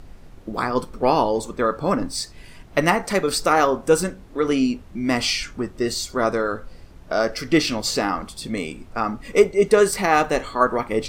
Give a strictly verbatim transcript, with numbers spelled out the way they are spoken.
wild brawls with their opponents. And that type of style doesn't really mesh with this rather uh, traditional sound to me. Um, it, it does have that hard rock edge